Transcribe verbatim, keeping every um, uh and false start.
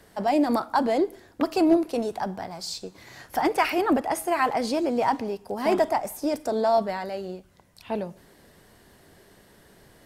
بينما قبل ما كان ممكن يتقبل هالشيء. فانت احيانا بتاثري على الاجيال اللي قبلك، وهيدا تاثير طلابي علي. حلو.